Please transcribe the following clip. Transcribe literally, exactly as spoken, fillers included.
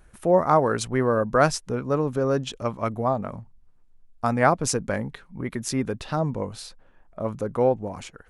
four hours we were abreast the little village of Aguano. On the opposite bank we could see the tambos of the gold washer.